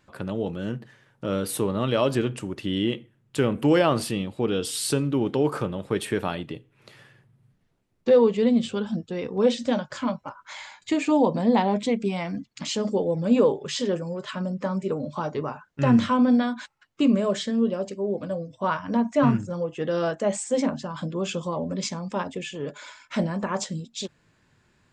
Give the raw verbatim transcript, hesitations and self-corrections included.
可能我们呃所能了解的主题这种多样性或者深度都可能会缺乏一点。对，我觉得你说的很对，我也是这样的看法。就是说，我们来到这边生活，我们有试着融入他们当地的文化，对吧？但嗯他们呢，并没有深入了解过我们的文化。那这样子嗯。呢，我觉得在思想上，很多时候啊我们的想法就是很难达成一致。